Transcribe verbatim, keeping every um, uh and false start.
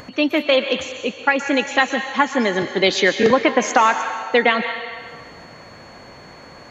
I think that they've ex- priced in excessive pessimism for this year. If you look at the stocks, they're down